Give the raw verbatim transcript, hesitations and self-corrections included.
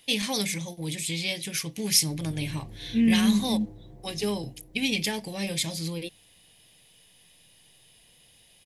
内耗的时候，我就直接就说不行，我不能内耗。然后嗯我就因为你知道国外有小组作业。